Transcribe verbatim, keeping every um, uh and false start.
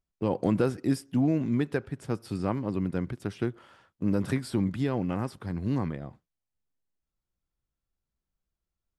So, und das isst du mit der Pizza zusammen, also mit deinem Pizzastück, und dann trinkst du ein Bier und dann hast du keinen Hunger mehr.